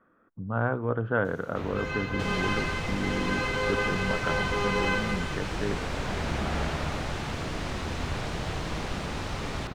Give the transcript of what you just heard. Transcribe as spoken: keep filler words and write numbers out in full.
Mas agora já era. Agora eu peguei o molho e eu tenho macarrão também, quer ser